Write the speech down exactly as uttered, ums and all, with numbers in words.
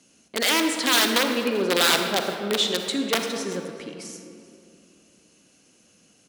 In Anne's time, no meeting was allowed without the permission of two justices of the peace.